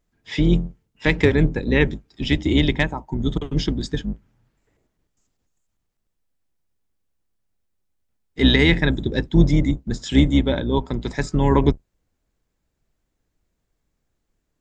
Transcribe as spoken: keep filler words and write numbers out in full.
في فاكر انت لعبه جي تي اي اللي كانت على الكمبيوتر مش البلاي ستيشن؟ اللي هي كانت بتبقى اتنين دي دي بس تلاتة دي بقى، اللي هو كنت تحس ان هو راجل.